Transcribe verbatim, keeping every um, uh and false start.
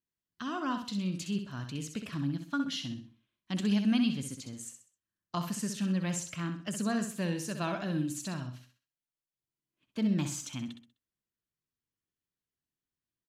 Our afternoon tea party is becoming a function, and we have many visitors, officers from the rest camp as well as those of our own staff. The mess tent.